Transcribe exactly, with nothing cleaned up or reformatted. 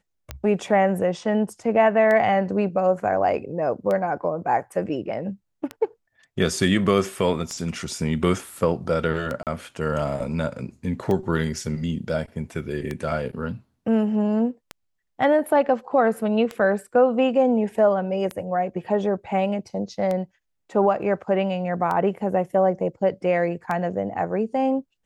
we transitioned together and we both are like, nope, we're not going back to vegan. Yeah, so you both felt that's interesting. You both felt better after uh, not incorporating some meat back into the diet, right? Mm-hmm. And it's like, of course, when you first go vegan, you feel amazing, right? Because you're paying attention to what you're putting in your body. Because I feel like they put dairy kind of in everything.